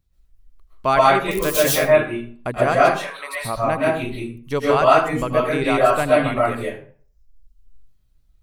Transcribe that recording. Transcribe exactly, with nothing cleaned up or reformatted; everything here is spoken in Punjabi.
ਪਾਟਲੀਪੁੱਤਰ ਸ਼ਹਿਰ ਦੀ ਅਜਾਤਸ਼ਤਰੂ ਨੇ ਸਥਾਪਨਾ ਕੀਤੀ, ਜੋ ਬਾਅਦ ਵਿੱਚ ਮਗਧ ਦੀ ਰਾਜਧਾਨੀ ਬਣ ਗਿਆ।